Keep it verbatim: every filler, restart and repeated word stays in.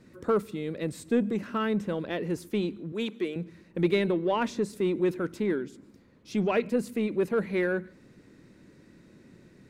perfume and stood behind him at his feet, weeping, and began to wash his feet with her tears. She wiped his feet with her hair